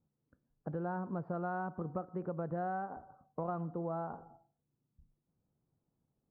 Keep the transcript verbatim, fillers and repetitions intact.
adalah masalah berbakti kepada orang tua.